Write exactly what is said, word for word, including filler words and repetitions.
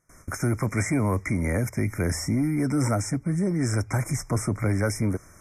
których poprosiłem o opinię w tej kwestii, jednoznacznie powiedzieli, że taki sposób realizacji inwestycji